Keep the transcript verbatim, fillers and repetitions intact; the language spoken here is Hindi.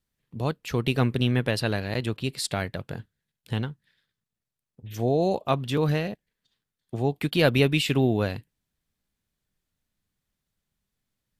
बहुत छोटी कंपनी में पैसा लगाया है जो कि एक स्टार्टअप है है ना। वो अब जो है, वो क्योंकि अभी अभी शुरू हुआ है।